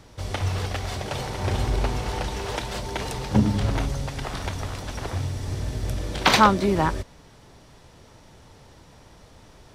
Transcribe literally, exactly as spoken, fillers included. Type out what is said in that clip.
Can't do that.